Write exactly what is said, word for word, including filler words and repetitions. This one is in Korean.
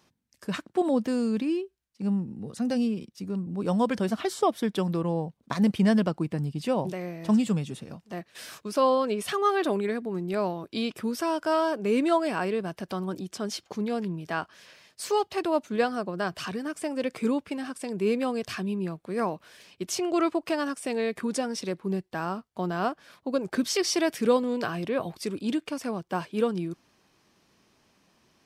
그 학부모들이 지금 뭐 상당히 지금 뭐 영업을 더 이상 할 수 없을 정도로 많은 비난을 받고 있다는 얘기죠. 네. 정리 좀 해주세요. 네. 우선 이 상황을 정리를 해보면요. 이 교사가 네 명의 아이를 맡았던 건 이천십구 년입니다. 수업 태도가 불량하거나 다른 학생들을 괴롭히는 학생 네 명의 담임이었고요. 이 친구를 폭행한 학생을 교장실에 보냈다거나 혹은 급식실에 들어놓은 아이를 억지로 일으켜 세웠다. 이런 이유.